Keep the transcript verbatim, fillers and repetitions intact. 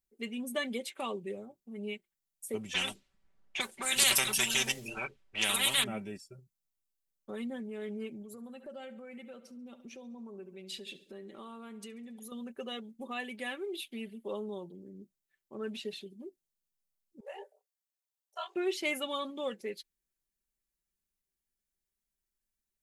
dediğimizden geç kaldı ya. Hani Tabii sektör canım. çok böyle Dijital tekeye değindiler bir yandan aynen neredeyse. aynen yani bu zamana kadar böyle bir atılım yapmış olmamaları beni şaşırttı. Hani aa ben Cemile bu zamana kadar bu hale gelmemiş miydi falan oldum yani. Ona bir şaşırdım. Tam böyle şey zamanında ortaya çıktı.